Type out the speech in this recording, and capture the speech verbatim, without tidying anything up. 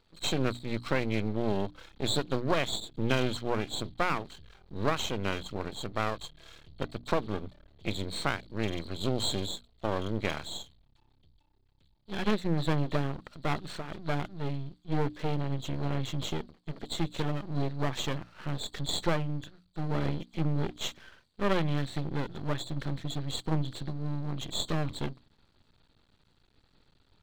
of the Ukrainian war is that the West knows what it's about, Russia knows what it's about, but the problem is in fact really resources, oil and gas. I don't think there's any doubt about the fact that the European energy relationship, in particular with Russia, has constrained the way in which not only I think that the Western countries have responded to the war once it started,